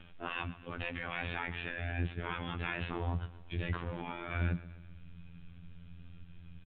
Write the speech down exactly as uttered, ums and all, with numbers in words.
Au début, ouais, c'est vrai que c'est vraiment intéressant. Tu découvres... Euh,